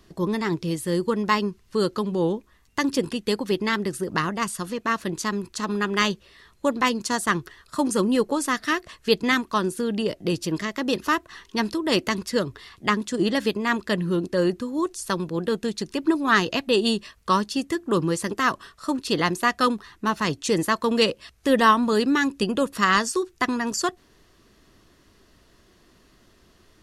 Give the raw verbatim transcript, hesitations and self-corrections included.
của Ngân hàng Thế giới World Bank vừa công bố, tăng trưởng kinh tế của Việt Nam được dự báo đạt sáu phẩy ba phần trăm trong năm nay. World Bank cho rằng không giống nhiều quốc gia khác, Việt Nam còn dư địa để triển khai các biện pháp nhằm thúc đẩy tăng trưởng. Đáng chú ý là Việt Nam cần hướng tới thu hút dòng vốn đầu tư trực tiếp nước ngoài ép đê i có tri thức đổi mới sáng tạo, không chỉ làm gia công mà phải chuyển giao công nghệ, từ đó mới mang tính đột phá giúp tăng năng suất.